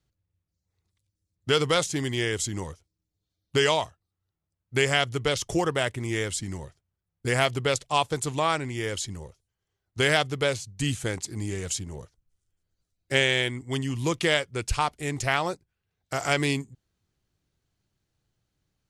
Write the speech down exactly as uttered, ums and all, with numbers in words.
They're the best team in the A F C North. They are. They have the best quarterback in the A F C North. They have the best offensive line in the A F C North. They have the best defense in the A F C North. And when you look at the top-end talent, I mean,